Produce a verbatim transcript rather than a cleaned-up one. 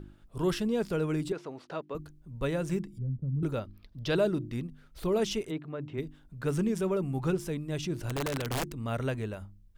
रोशनिया चळवळीचे संस्थापक बयाझिद यांचा मुलगा जलालुद्दीन सोळाशे एक मध्ये गझनीजवळ मुघल सैन्याशी झालेल्या लढाईत मारला गेला.